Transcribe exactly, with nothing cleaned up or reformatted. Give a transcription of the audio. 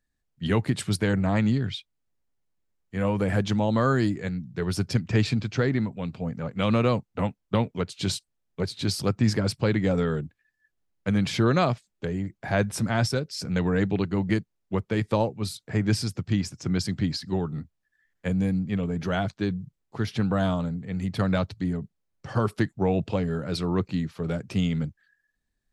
Jokic was there nine years. You know, they had Jamal Murray, and there was a temptation to trade him at one point. They're like, no, no, no, don't, don't. Let's just, let's just let these guys play together. And, and then sure enough, they had some assets, and they were able to go get what they thought was, hey, this is the piece that's a missing piece, Gordon. And then, you know, they drafted Christian Brown, and, and he turned out to be a perfect role player as a rookie for that team. And